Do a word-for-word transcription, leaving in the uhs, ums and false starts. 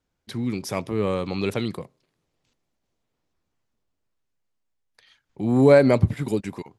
tout, donc c'est un peu euh, membre de la famille, quoi. Ouais, mais un peu plus gros, du coup.